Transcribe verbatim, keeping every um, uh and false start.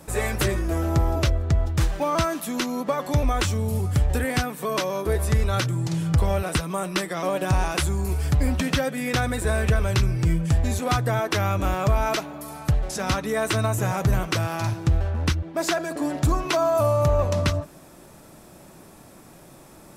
Same thing no. One, two, buckle my shoe. Three and four, waiting I do. Call as a man, make a order zoo. Into Jabi, I miss a German. This what I got my waba. Sadias and a sabramba. Masame kuntumbo.